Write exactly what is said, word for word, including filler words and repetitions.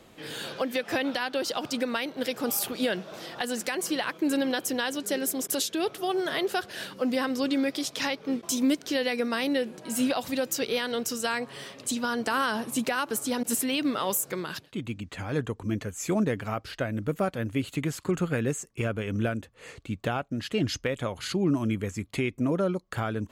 Und wir können dadurch auch die Gemeinden rekonstruieren. Also ganz viele Akten sind im Nationalsozialismus zerstört worden einfach. Und wir haben so die Möglichkeiten, die Mitglieder der Gemeinde, sie auch wieder zu ehren und zu sagen, sie waren da, sie gab es, die haben das Leben ausgemacht. Die digitale Dokumentation der Grabsteine bewahrt ein wichtiges kulturelles Erbe im Land. Die Daten stehen später auch Schulen, Universitäten oder lokalen